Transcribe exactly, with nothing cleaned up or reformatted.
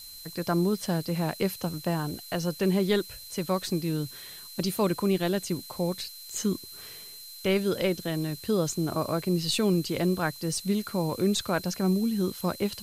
der modtager det her efterværn, altså den her hjælp til voksenlivet, og de får det kun i relativt kort tid. David Adrian Pedersen og organisationen De Anbragtes Vilkår ønsker, at der skal være mulighed for efter